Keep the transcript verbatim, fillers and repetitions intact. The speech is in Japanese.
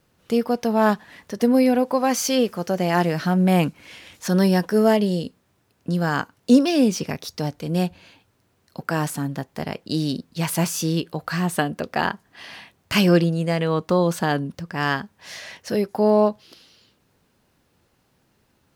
っていうことはとても喜ばしいことである反面、その役割にはイメージがきっとあってね、お母さんだったらいい優しいお母さんとか、頼りになるお父さんとか、そういうこう